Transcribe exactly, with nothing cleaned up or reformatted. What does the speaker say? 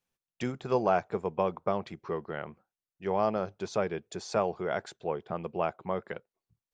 Due to the lack of a bug bounty program, Joanna decided to sell her exploit on the black market.